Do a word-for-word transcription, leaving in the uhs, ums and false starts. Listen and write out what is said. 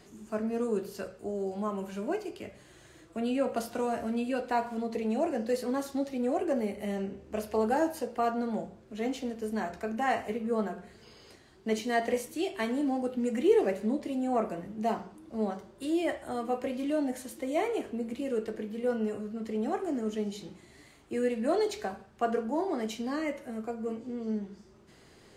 формируется у мамы в животике, у нее, построен, у нее так внутренний орган, то есть у нас внутренние органы э, располагаются по одному. Женщины это знают. Когда ребенок начинает расти, они могут мигрировать внутренние органы, да. Вот. И э, в определенных состояниях мигрируют определенные внутренние органы у женщин, и у ребеночка по-другому начинает э, как бы...